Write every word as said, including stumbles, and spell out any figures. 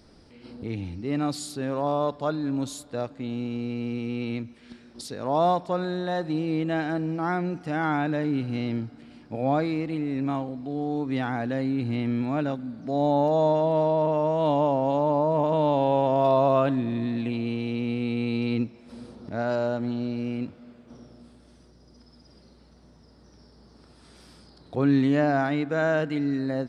اهدنا الصراط المستقيم صراط الذين أنعمت عليهم غير المغضوب عليهم ولا الضالين آمين. قل يا عبادي الذين